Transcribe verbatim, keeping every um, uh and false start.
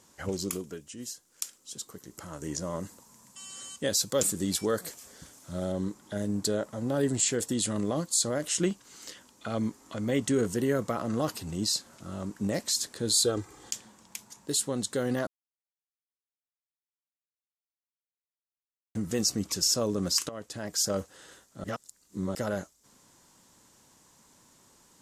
holds a little bit of juice. Let's just quickly power these on. Yeah, so both of these work. Um, and uh, I'm not even sure if these are unlocked, so actually um, I may do a video about unlocking these um, next, because um, this one's going out. Convinced me to sell them a StarTAC, so uh, I've got to